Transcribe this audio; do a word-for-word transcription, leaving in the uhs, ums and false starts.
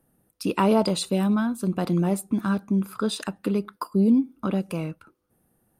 Die Eier der Schwärmer sind bei den meisten Arten frisch abgelegt grün oder gelb.